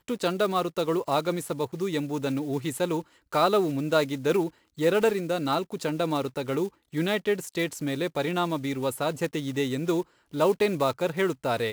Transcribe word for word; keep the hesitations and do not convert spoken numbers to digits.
ಎಷ್ಟು ಚಂಡಮಾರುತಗಳು ಆಗಮಿಸಬಹುದು ಎಂಬುದನ್ನು ಊಹಿಸಲು ಕಾಲವು ಮುಂದಾಗಿದ್ದರೂ, ಎರಡರಿಂದ ನಾಲ್ಕು ಚಂಡಮಾರುತಗಳು ಯುನೈಟೆಡ್ ಸ್ಟೇಟ್ಸ್ ಮೇಲೆ ಪರಿಣಾಮ ಬೀರುವ ಸಾಧ್ಯತೆಯಿದೆ ಎಂದು ಲೌಟೆನ್ಬಾಕರ್ ಹೇಳುತ್ತಾರೆ.